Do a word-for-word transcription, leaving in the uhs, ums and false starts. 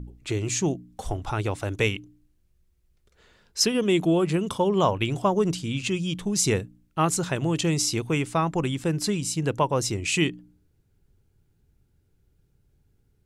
人数恐怕要翻倍。虽然美国人口老龄化问题日益凸显，阿兹海默症协会发布了一份最新的报告显示，